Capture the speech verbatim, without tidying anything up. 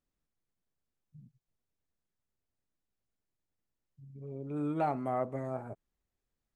لا ما